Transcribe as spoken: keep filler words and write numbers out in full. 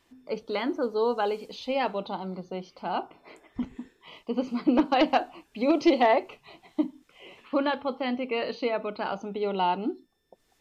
Ich glänze so, weil ich Shea-Butter im Gesicht habe. Das ist mein neuer Beauty-Hack. Hundertprozentige Shea-Butter aus dem Bioladen.